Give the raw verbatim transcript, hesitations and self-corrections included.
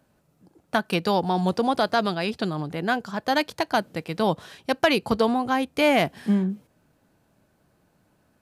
たけど、まあもともと頭がいい人なのでなんか働きたかったけど、やっぱり子供がいて、うん